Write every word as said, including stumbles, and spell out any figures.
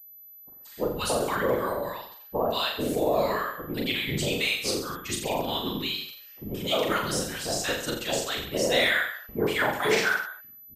wasn't part of your world. But for, like, you know, your teammates or just people on the league, can you give our listeners a sense of just, like, is there peer pressure